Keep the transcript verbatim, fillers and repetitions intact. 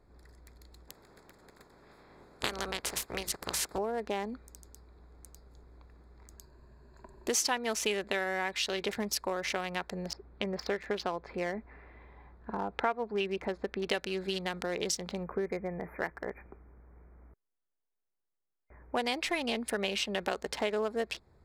Then limit to musical score again. This time you'll see that there are actually different scores showing up in the, in the search results here, uh, probably because the B W V number isn't included in this record. When entering information about the title of the piece,